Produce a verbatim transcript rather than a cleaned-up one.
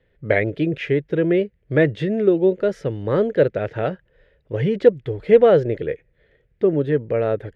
banking क्षेत्र में मैं जिन लोगों का सम्मान करता था, वही जब धोखेबाज निकले, तो मुझे बड़ा धक्का